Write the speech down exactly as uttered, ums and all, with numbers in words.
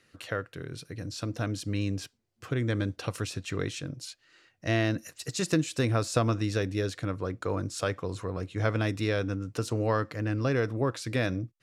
characters, again, sometimes means putting them in tougher situations. And it's, it's just interesting how some of these ideas kind of like go in cycles where like you have an idea and then it doesn't work. And then later it works again.